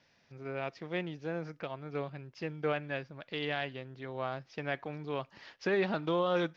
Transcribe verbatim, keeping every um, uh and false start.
是啊，除非你真的是搞那种很尖端的什么 A I 研究啊，现在工作，所以很多